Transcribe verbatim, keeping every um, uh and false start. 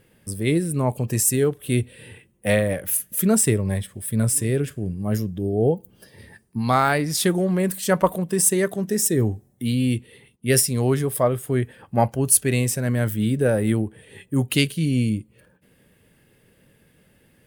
Às vezes não aconteceu porque é financeiro, né? Tipo, financeiro, tipo, não ajudou. Mas chegou um momento que tinha pra acontecer e aconteceu. E, e assim, hoje eu falo que foi uma puta experiência na minha vida. E o, e o que que...